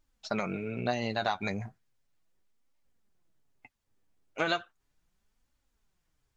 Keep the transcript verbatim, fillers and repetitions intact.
สนุนในระดับหนึ่งครับแล้ว